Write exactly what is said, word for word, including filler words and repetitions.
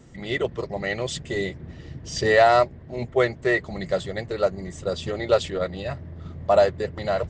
o por lo menos que sea un puente de comunicación entre la administración y la ciudadanía para determinar